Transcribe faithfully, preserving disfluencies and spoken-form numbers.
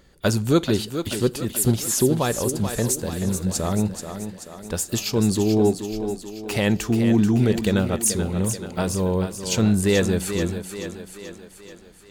Also wirklich, also wirklich ich würde jetzt mich so weit aus dem Fenster lehnen und sagen, das ist schon so Cantu-Lumit-Generation. Ne? Also schon sehr, sehr früh.